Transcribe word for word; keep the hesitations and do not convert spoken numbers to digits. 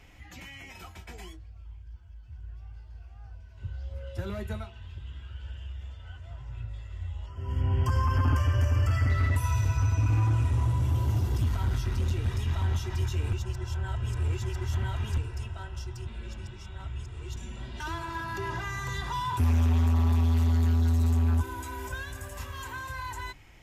चल भाई चलो।